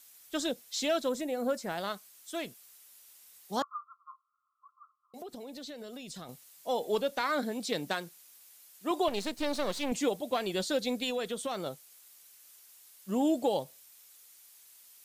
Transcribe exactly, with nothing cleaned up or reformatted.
就是邪恶轴心联合起来啦。所以，我不同意这些人的立场哦。我的答案很简单：如果你是天生有兴趣，我不管你的社经地位就算了。如果